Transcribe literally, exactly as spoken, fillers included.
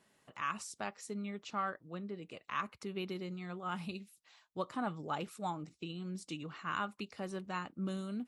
aspects in your chart? When did it get activated in your life? What kind of lifelong themes do you have because of that moon?